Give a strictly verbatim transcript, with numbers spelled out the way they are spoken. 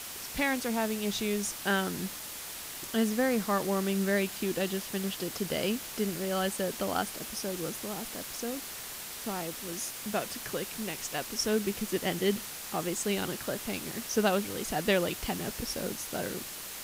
his parents are having issues. Um, it's very heartwarming, very cute. I just finished it today. Didn't realize that the last episode was the last episode. So I was about to click next episode because it ended, obviously, on a cliffhanger. So that was really sad. There are like ten episodes that are